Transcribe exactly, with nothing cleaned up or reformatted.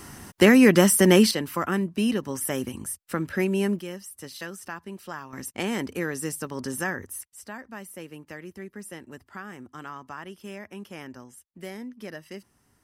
They're your destination for unbeatable savings, from premium gifts to show-stopping flowers and irresistible desserts. Start by saving thirty-three percent with Prime on all body care and candles. Then get a fifty